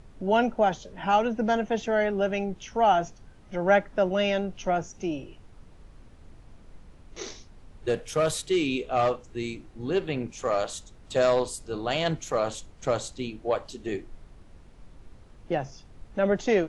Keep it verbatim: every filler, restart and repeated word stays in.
One question, how does the beneficiary living trust direct the land trustee? The trustee of the living trust tells the land trust trustee what to do. Yes. Number two,